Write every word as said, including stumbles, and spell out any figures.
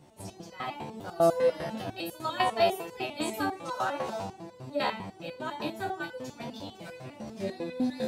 It's not basically it's a yeah, it's not it's a like trendy.